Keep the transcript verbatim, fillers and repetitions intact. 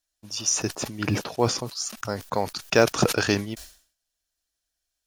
dix-sept mille trois cent cinquante-quatre Rémy